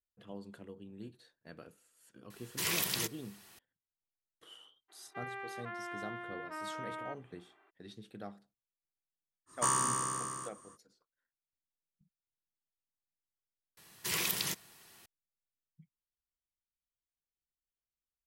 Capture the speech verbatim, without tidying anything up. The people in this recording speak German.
tausend Kalorien liegt. Ja, aber f- okay, fünfhundert Kalorien. zwanzig Prozent des Gesamtkörpers. Das ist schon echt ordentlich. Hätte ich nicht gedacht. Ist ja auch ein Computerprozess.